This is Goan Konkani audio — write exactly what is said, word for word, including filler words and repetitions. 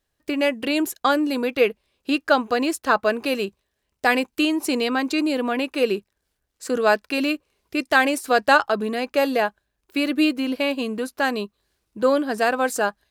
तिणें ड्रीम्झ अनलिमिटेड ही कंपनी स्थापन केली, तांणी तीन सिनेमांची निर्मणी केली, सुरवात केली ती तांणी स्वता अभिनय केल्ल्या फिर भी दिल है हिंदुस्तानी दोन हजार वर्सा